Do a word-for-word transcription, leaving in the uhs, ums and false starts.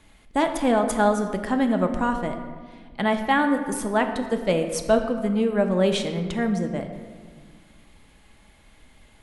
That tale tells of the coming of a prophet, and I found that the Select of the Faith spoke of the new revelation in terms of it.